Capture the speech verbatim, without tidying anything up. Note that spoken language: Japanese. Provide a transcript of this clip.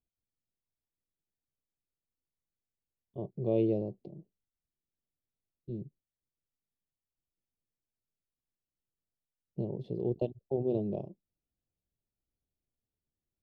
あ、外野だったの。うん。なるほど。ちょっと大谷ホームランが、